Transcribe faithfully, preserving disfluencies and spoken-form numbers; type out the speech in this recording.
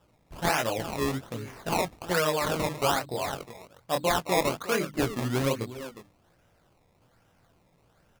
Cattle moved from South Carolina Blackwater. A Blackwater Creek, if you will.